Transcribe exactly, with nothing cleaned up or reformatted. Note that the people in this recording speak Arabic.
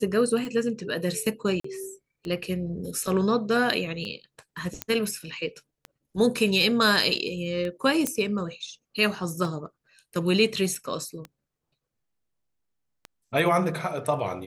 تتجوز واحد لازم تبقى دارساه كويس. لكن الصالونات ده يعني هتلبس في الحيطة. ممكن يا إما ي- كويس يا إما وحش، هي وحظها بقى. طب وليه تريسك أصلا؟ ايوه عندك حق طبعا.